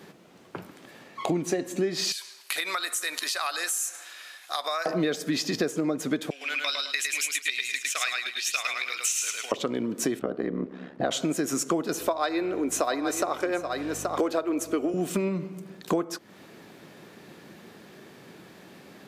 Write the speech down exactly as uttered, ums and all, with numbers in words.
Grundsätzlich kennen wir letztendlich alles, aber mir ist wichtig, das nochmal zu betonen, weil das muss die Basics sein, würde ich sagen, als Vorstand im C V D. Erstens ist es Gottes Verein und seine Sache. Gott hat uns berufen. Gott